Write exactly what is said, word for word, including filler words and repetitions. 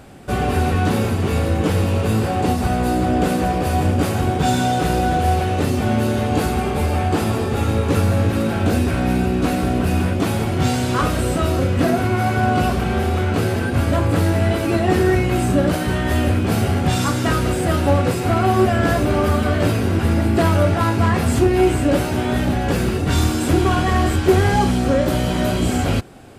To my last girlfriends,